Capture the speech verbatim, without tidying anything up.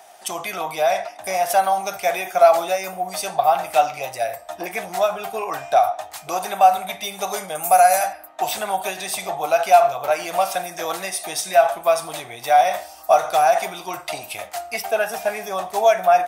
चोटिल हो गया है, कहीं ऐसा ना उनका कैरियर खराब हो जाए, ये मूवी से बाहर निकाल दिया जाए। लेकिन हुआ बिल्कुल उल्टा। दो दिन बाद उनकी टीम का कोई मेंबर आया, उसने मुकेश ऋषि को बोला कि आप घबराइए मत, सनी देओल ने स्पेशली आपके पास मुझे भेजा है और कहा है कि बिल्कुल ठीक है। इस तरह से सनी देओल को वो एडमायर